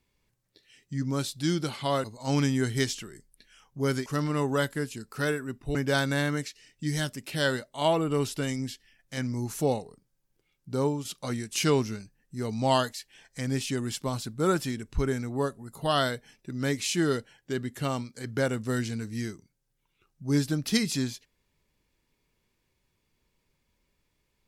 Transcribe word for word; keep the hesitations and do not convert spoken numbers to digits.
You must do the heart of owning your history. Whether criminal records, your credit reporting dynamics, you have to carry all of those things and move forward. Those are your children, your marks, and it's your responsibility to put in the work required to make sure they become a better version of you. Wisdom teaches